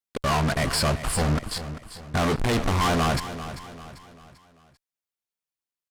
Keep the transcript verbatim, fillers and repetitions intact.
Armour X-Side performance. Now the paper highlights